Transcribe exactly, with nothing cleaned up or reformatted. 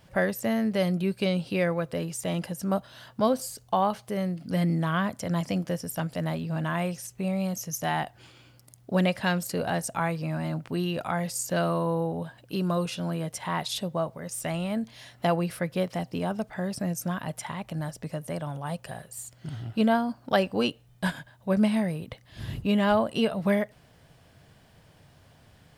person, then you can hear what they're saying. Because mo- most often than not, and I think this is something that you and I experience, is that when it comes to us arguing, we are so emotionally attached to what we're saying that we forget that the other person is not attacking us because they don't like us. Mm-hmm. You know, like we, we're married, you know, we're